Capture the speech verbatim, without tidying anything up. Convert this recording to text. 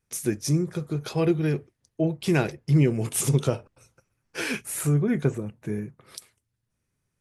つで人格が変わるぐらい大きな意味を持つのがすごい数あって、